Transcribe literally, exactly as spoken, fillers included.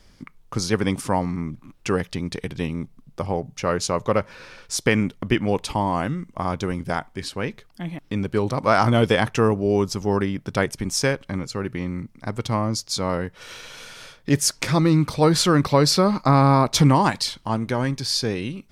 because it's everything from directing to editing the whole show. So I've got to spend a bit more time uh, doing that this week okay. in the build-up. I know the Actor Awards have already, the date's been set and it's already been advertised. So it's coming closer and closer. Uh, tonight, I'm going to see